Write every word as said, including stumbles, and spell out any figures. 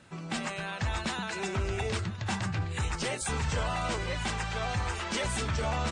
Jésù jọ̀ọ́, Jésù jọ̀ọ́,